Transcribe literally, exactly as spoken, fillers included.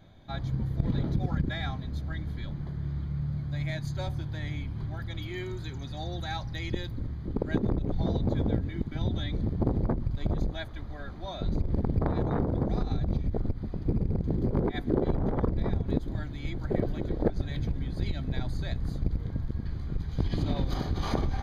Before they tore it down in Springfield. They had stuff that they weren't going to use. It was old, outdated. Rather than haul it to their new building, they just left it where it was. That old garage, after being torn down, is where the Abraham Lincoln Presidential Museum now sits. So